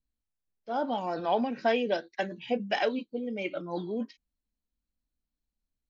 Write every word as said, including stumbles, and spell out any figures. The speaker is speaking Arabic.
طبعا عمر خيرت انا بحب قوي كل ما يبقى موجود.